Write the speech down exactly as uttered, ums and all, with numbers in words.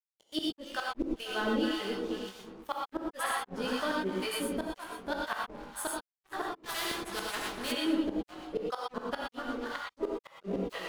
ଦିୱାଲୀ ହେଉଛି ଫଖରୁଦ୍ଦିନ ନିର୍ଦ୍ଦେଶିତ ତଥା ସତ୍ତାବନ ଦ୍ୱାରା ନିର୍ମିତ ଏକ